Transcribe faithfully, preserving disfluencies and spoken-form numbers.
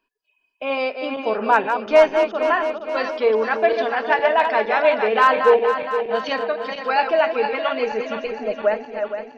Eh, informal. ¿Qué es informal? Pues que una persona sale a la calle a vender algo, ¿no es cierto? Que pueda que la gente lo necesite, que pueda